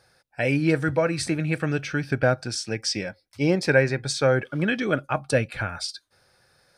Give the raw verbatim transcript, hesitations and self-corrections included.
Hey everybody, Stephen here from The Truth About Dyslexia. In today's episode, I'm going to do an update cast.